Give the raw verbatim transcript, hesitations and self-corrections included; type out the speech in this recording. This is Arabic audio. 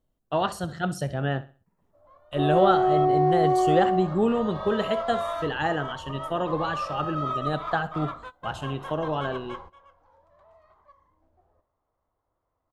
او احسن خمسه كمان. اللي هو ان ان السياح بيجوا من كل حته في العالم عشان يتفرجوا بقى على الشعاب المرجانيه بتاعته، وعشان يتفرجوا على